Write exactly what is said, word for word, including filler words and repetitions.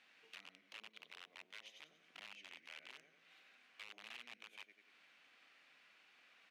votant en contra de la proposta majoritària, hauríem de fer